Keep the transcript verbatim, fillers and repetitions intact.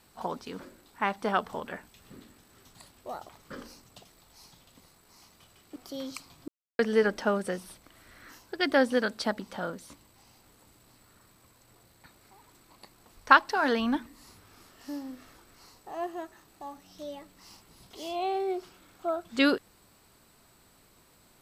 hold you. I have to help hold her. Whoa. Those little toes. Look at those little chubby toes. Talk to her, Lena. Uh-huh. Oh, here. Do